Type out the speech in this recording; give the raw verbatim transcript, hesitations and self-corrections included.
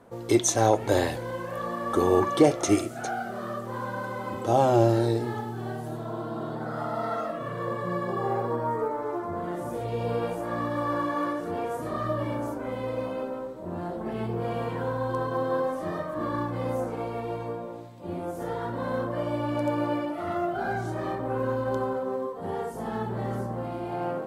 It's out there. Go get it. Bye.